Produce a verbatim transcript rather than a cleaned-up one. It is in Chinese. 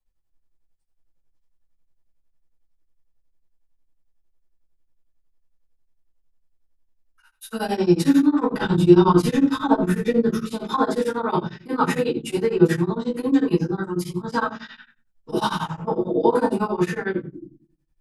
对，就是那种感觉啊，其实怕的不是真的出现，怕的就是那种你老是也觉得有什么东西跟着你的那种情况下，哇，我我我感觉我是